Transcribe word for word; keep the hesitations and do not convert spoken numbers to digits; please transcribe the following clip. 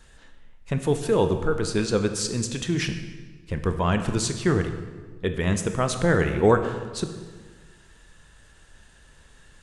can fulfill the purposes of its institution, can provide for the security, advance the prosperity, or support